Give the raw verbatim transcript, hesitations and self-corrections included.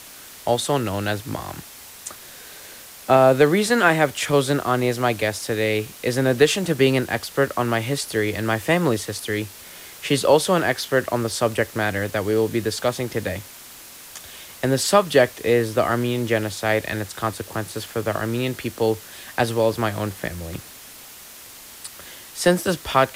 also known as Mom. Uh, the reason I have chosen Ani as my guest today is in addition to being an expert on my history and my family's history, she's also an expert on the subject matter that we will be discussing today. And the subject is the Armenian genocide and its consequences for the Armenian people as well as my own family. Since this podcast